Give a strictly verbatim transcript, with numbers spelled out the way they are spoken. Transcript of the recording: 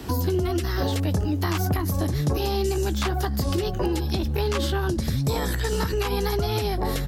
In den Arschbecken, das kannst du wie eine Mutsche verknicken. Ich bin schon jahrelang in der Nähe